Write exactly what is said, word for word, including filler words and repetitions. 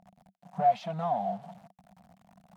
rationale,